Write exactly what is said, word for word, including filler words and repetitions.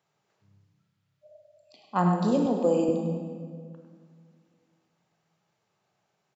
ангину бэйну